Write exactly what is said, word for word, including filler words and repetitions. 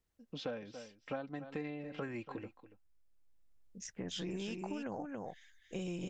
O sea, es realmente ridículo. Es que es ridículo. Eh,